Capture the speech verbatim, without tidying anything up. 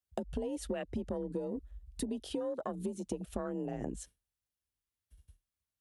a place where people go to be cured of visiting foreign lands.